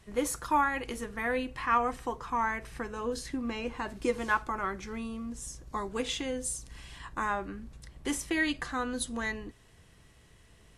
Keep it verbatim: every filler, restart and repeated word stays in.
This card is a very powerful card for those who may have given up on our dreams or wishes. Um, this fairy comes when